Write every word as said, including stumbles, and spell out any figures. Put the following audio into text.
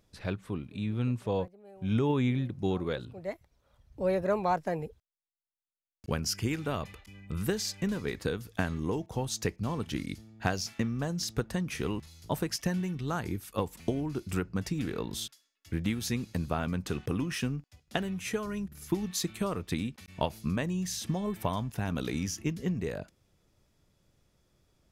It's helpful even for low-yield borewell. When scaled up, this innovative and low-cost technology has immense potential of extending life of old drip materials, reducing environmental pollution and ensuring food security of many small farm families in India.